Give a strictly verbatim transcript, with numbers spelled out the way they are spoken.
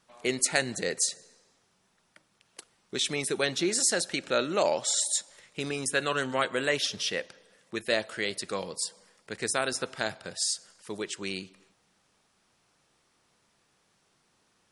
intended. Which means that when Jesus says people are lost, he means they're not in right relationship with their Creator God, because that is the purpose for which we